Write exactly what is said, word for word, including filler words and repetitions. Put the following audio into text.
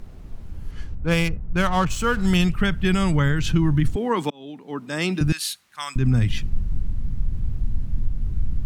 They, there are certain men crept in unawares who were before of old ordained to this condemnation.